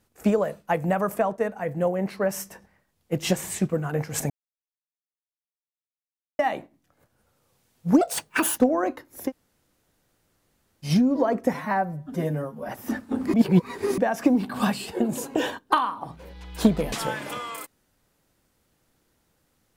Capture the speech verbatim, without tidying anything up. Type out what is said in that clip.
Feel it. I've never felt it. I have no interest. It's just super not interesting. Hey, which historic figure would you like to have dinner with? Keep asking me questions. I'll keep answering them.